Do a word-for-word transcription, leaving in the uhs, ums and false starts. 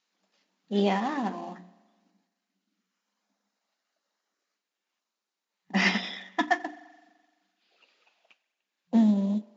Yeah. Mm.